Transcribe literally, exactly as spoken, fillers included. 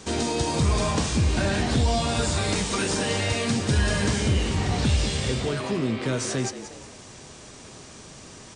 È quasi presente. E qualcuno in cassa